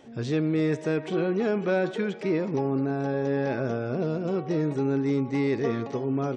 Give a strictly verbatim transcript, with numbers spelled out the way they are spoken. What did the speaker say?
Ashimi Sapchanyam Bachuski Hona Denzan Lindire Tomar